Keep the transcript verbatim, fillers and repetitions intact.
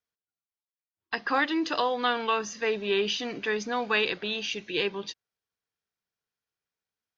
According to all known laws of aviation, there is no way a bee should be able to